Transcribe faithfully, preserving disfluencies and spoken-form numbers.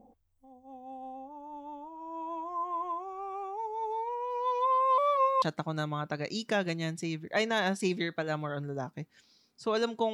Chat ako ng mga taga-ika, ganyan, Savior. Ay, na, Savior pala, more on lalaki. So, alam kong